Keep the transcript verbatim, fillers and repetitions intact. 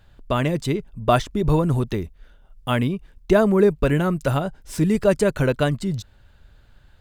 पाण्याचे बाष्पीभवन होते आणि त्यामुळे परिणामतः सिलिकाच्या खडकांची